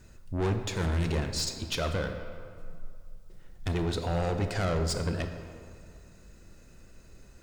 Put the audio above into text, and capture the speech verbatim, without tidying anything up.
would turn against each other. And it was all because of an